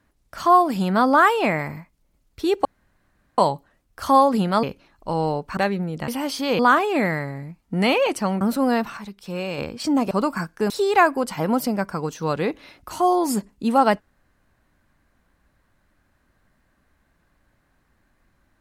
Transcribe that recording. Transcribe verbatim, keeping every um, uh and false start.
call him a liar. People call him a liar. 어, 반갑입니다. 사실 liar. 네, 정 방송을 이렇게 신나게 저도 가끔 he라고 잘못 생각하고 주어를 calls 이와 같이